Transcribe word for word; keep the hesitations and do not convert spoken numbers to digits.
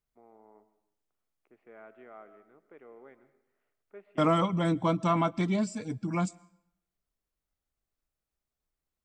como que sea llevable, ¿no? Pero bueno, pues sí, Pero en cuanto a materias, eh, tú las